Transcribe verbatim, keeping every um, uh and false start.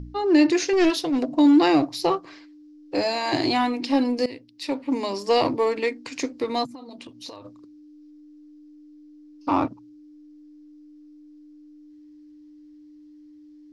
Sen ne düşünüyorsun bu konuda yoksa e, yani kendi çapımızda böyle küçük bir masa mı tutsak? Ha,